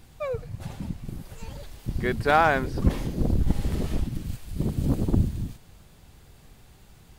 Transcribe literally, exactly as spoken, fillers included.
Good times.